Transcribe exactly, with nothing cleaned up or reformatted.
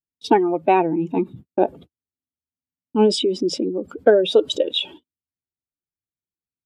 It's not going to look bad or anything, but I'm just using single or slip stitch.